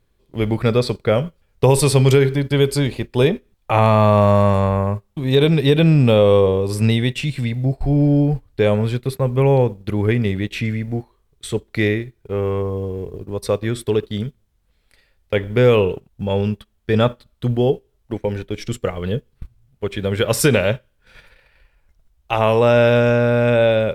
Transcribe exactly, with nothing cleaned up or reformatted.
vybuchne ta sopka. Toho se samozřejmě ty, ty věci chytly a jeden, jeden z největších výbuchů, to já myslím, že to snad bylo druhý největší výbuch sopky dvacátého století, tak byl Mount Pinatubo, doufám, že to čtu správně, počítám, že asi ne, ale